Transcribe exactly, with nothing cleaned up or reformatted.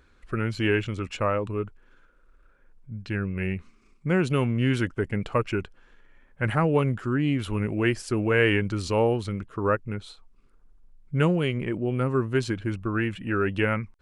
pronunciations of childhood. Dear me, there is no music that can touch it, and how one grieves when it wastes away and dissolves into correctness, knowing it will never visit his bereaved ear again.